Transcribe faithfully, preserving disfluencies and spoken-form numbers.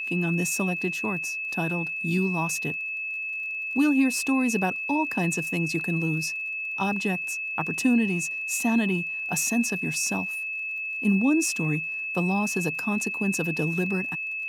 on this selected shorts titled You Lost It. We'll hear stories about all kinds of things you can lose: objects, opportunities, sanity, a sense of yourself. In one story, the loss is a consequence of a deliberate act.